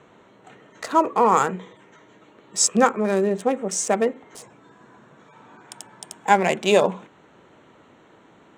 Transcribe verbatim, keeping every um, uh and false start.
Come on. It's not going to do it twenty-four seven. I have an ideal.